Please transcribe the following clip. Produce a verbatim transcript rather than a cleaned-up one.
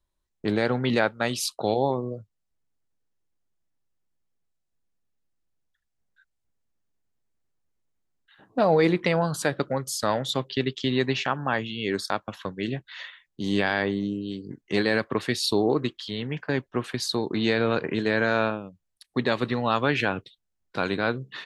Ele era humilhado na escola. Não, ele tem uma certa condição, só que ele queria deixar mais dinheiro, sabe, para a família. E aí ele era professor de química e professor e ela, ele era cuidava de um lava-jato, tá ligado?